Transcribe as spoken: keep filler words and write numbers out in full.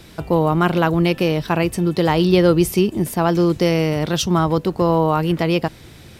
Hamar lagunek jarraitzen dutela hil edo bizi, zabaldu dute erresuma botuko agintariek.